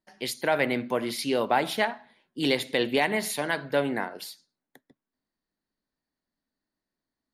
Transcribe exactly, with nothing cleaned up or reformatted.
es troben en posició baixa i les pelvianes són abdominals.